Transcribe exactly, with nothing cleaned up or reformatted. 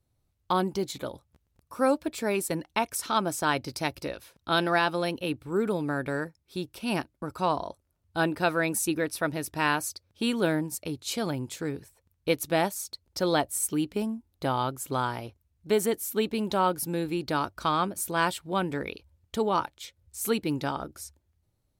On Digital, Crowe portrays an ex-homicide detective unraveling a brutal murder he can't recall. Uncovering secrets from his past, he learns a chilling truth. It's best to let sleeping dogs lie. Visit sleeping dogs movie dot com slash Wondery to watch Sleeping Dogs.